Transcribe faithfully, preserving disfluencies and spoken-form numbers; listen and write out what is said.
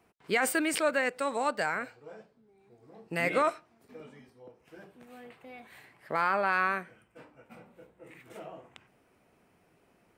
Ja sam mislila da je to voda. Nego? Hvala.